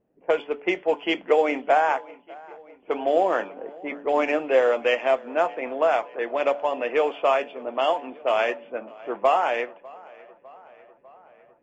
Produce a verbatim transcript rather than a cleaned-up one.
because the people keep going back to mourn. They keep going in there, and they have nothing left. They went up on the hillsides and the mountainsides and survived,